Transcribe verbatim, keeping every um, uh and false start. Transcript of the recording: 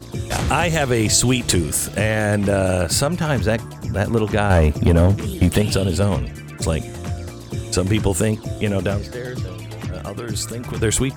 I have a sweet tooth, and uh, sometimes that, that little guy, you know, he thinks on his own. It's like some people think, you know, downstairs, and uh, others think with their sweet